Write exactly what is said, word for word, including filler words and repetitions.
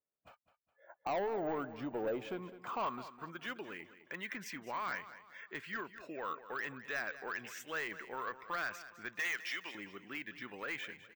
Our word jubilation comes from the Jubilee, and you can see why. If you were poor, or in debt, or enslaved, or oppressed, the day of Jubilee would lead to jubilation.